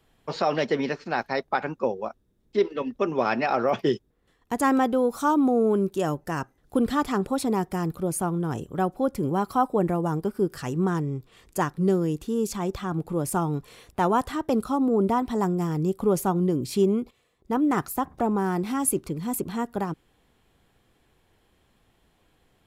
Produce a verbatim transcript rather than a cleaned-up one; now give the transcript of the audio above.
ซองเนี่ยจะมีลักษณะคล้ายปลาทังโกะอะจิ้มนมข้นหวานเนี่ยอร่อยอาจารย์มาดูข้อมูลเกี่ยวกับคุณค่าทางโภชนาการครัวซองหน่อยเราพูดถึงว่าข้อควรระวังก็คือไขมันจากเนยที่ใช้ทำครัวซองแต่ว่าถ้าเป็นข้อมูลด้านพลังงานนี่ครัวซองหนึ่งชิ้นน้ำหนักสักประมาณ ห้าสิบถึงห้าสิบห้า กรัม